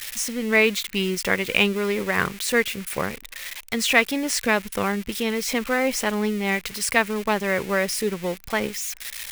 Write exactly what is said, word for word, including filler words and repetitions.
Some enraged bees darted angrily around, searching for it, and striking the scrub thorn began a temporary settling there to discover whether it were a suitable place.